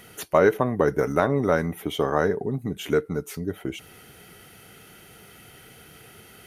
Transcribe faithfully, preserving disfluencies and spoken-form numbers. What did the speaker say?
Als Beifang bei der Langleinenfischerei und mit Schleppnetzen gefischt.